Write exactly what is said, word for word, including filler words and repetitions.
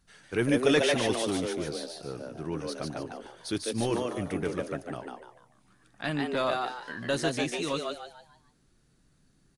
Revenue collection also issue has, uh, the role has come down. So it's more into development now. And uh, does the D C also